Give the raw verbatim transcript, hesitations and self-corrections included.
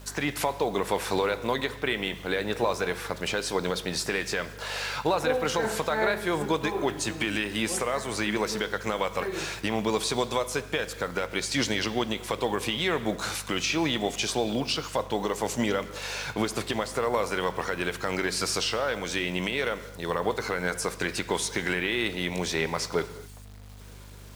Стрит-фотографов, лауреат многих премий Леонид Лазарев отмечает сегодня восьмидесятилетие. Лазарев пришел в фотографию в годы оттепели и сразу заявил о себе как новатор. Ему было всего двадцать пять, когда престижный ежегодник Photography Yearbook включил его в число лучших фотографов мира. Выставки мастера Лазарева проходили в Конгрессе США и музее Немейера. Его работы хранятся в Третьяковской галерее и музее Москвы.